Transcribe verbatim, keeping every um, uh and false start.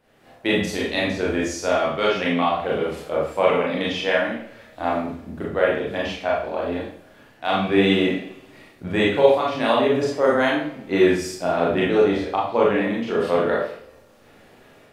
bid to enter this uh, burgeoning market of, of photo and image sharing. Um, good way to get venture capital idea. Um, the, the core functionality of this program is uh, the ability to upload an image or a photograph.